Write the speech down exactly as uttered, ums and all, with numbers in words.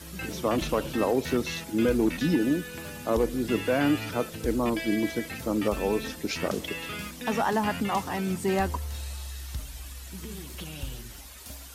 Es waren zwar Klauses Melodien, aber diese Band hat immer die Musik dann daraus gestaltet. Also alle hatten auch einen sehr